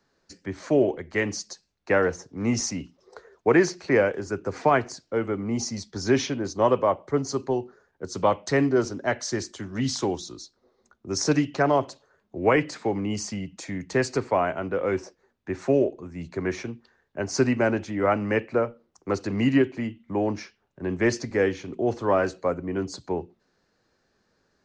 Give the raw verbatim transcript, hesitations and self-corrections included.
before against Gareth Mnisi. What is clear is that the fight over Mnisi's position is not about principle, it's about tenders and access to resources. The city cannot wait for Mnisi to testify under oath before the commission, and City Manager Johan Metler must immediately launch an investigation authorized by the municipal